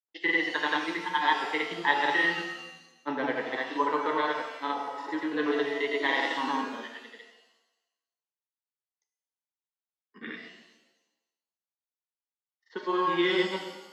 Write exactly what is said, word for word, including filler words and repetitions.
So here